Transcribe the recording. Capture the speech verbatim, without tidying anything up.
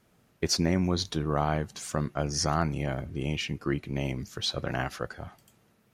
Its name was derived from Azania, the ancient Greek name for southern Africa.